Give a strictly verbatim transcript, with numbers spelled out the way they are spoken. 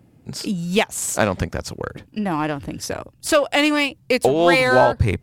Yes. I don't think that's a word. No, I don't think so. So anyway, it's old rare. Old wallpaper.